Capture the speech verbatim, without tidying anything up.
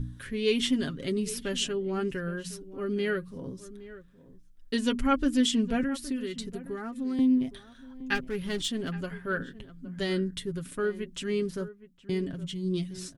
creation of any special wonders or miracles, is a proposition better suited to the groveling apprehension of the herd than to the fervid dreams of men of genius.